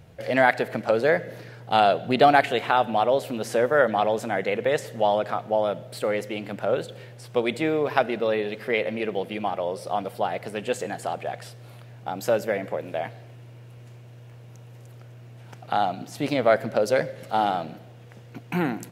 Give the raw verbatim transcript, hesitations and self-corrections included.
Interactive Composer, uh, we don't actually have models from the server or models in our database while a, while a story is being composed, but we do have the ability to create immutable view models on the fly because they're just init objects. Um, so that's very important there. Um, speaking of our composer, um,